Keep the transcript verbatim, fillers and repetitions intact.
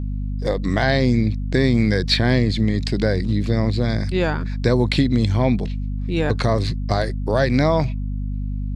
the main thing that changed me today. You feel what I'm saying? Yeah. That will keep me humble. Yeah. Because like right now,